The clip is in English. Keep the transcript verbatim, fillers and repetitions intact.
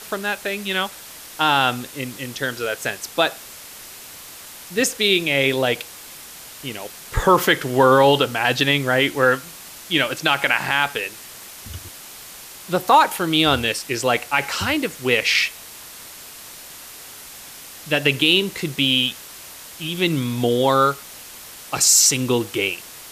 from that thing, you know, um, in, in terms of that sense. But this being a, like, you know, perfect world imagining, right, where, you know, it's not going to happen. The thought for me on this is, like, I kind of wish that the game could be even more a single game.